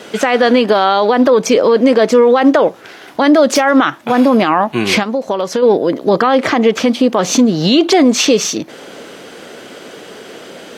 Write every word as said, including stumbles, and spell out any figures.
栽的那个豌豆尖，我那个就是豌豆，豌豆尖儿嘛，豌豆苗、嗯、全部活了。所以我我我刚一看这天气预报，心里一阵窃喜。